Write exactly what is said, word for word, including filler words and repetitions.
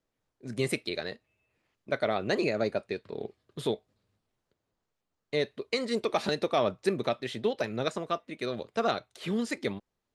原設計がね。だから何がやばいかっていうと、そう。えっと、エンジンとか羽とかは全部変わってるし、胴体の長さも変わってるけど、ただ、基本設計も